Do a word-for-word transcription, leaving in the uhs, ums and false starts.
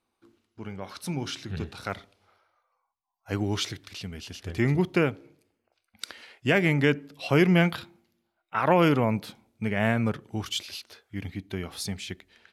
бүр ингээ огцон өөрчлөгдөд тахаар айгүй өөрчлөгдөх юм байл л та. Тэнгүүтээ яг ингээд две тысячи twelve онд нэг амар өөрчлөлт ерөнхийдөө явсан юм шиг